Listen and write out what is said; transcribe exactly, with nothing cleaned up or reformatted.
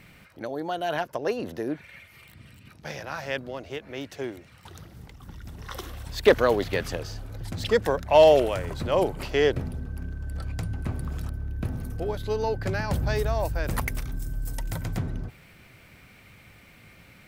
You know, we might not have to leave, dude. Man, I had one hit me too. Skipper always gets his. Skipper always, no kidding. Boy, this little old canal's paid off, hasn't it?